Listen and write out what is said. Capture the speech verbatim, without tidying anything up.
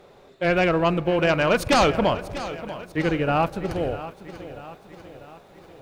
And they're going to run the ball down now. Let's go. Come on. Let's go. Come on. You've got to get after the ball.